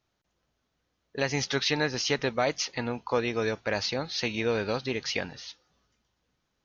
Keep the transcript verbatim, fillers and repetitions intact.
Las instrucciones de siete bytes en un código de operación seguido de dos direcciones.